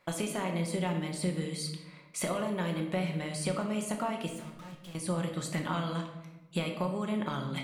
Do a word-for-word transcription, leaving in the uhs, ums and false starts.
Sisäinen sydämen syvyys, se olennainen pehmeys, joka meissä kaikissa on kaikkien suoritusten alla, jäi kovuuden alle.